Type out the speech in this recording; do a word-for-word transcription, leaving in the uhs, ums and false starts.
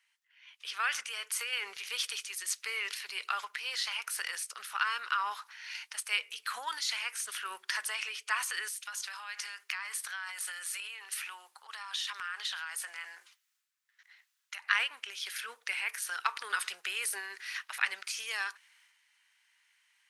Ich wollte dir erzählen, wie wichtig dieses Bild für die europäische Hexe ist und vor allem auch, dass der ikonische Hexenflug tatsächlich das ist, was wir heute Geistreise, Seelenflug oder schamanische Reise nennen. Der eigentliche Flug der Hexe, ob nun auf dem Besen, auf einem Tier